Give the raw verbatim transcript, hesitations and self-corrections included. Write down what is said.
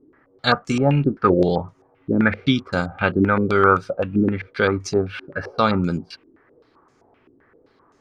At the end of the war, Yamashita had a number of administrative assignments.